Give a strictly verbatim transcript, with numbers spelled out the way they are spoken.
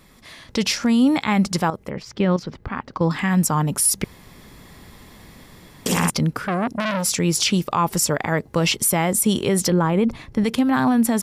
to train and develop their skills with practical hands-on experience. Captain Crew Ministries Chief Officer Eric Bush says he is delighted that the Cayman Islands has